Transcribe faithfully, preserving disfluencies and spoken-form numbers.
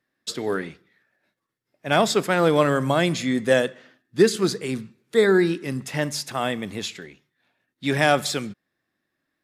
story. And I also finally want to remind you that this was a very intense time in history. You have some